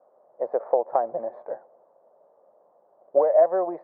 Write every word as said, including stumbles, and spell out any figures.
is a full-time minister. Wherever we